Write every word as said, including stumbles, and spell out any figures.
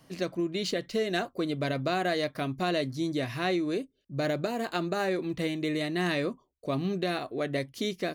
litakurudisha tena kwenye barabara ya Kampala Jinja Highway, barabara ambayo mtaendelea nayo kwa muda wa dakika